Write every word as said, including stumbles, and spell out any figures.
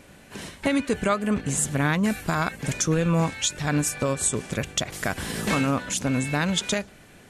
Emituje program iz Vranja, pa da čujemo šta nas to sutra čeka. Ono što nas danas čeka